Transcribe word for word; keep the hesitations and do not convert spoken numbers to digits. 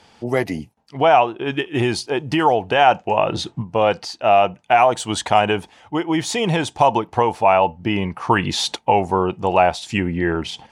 already? Well, his dear old dad was, but uh, Alex was kind of, we, we've seen his public profile be increased over the last few years.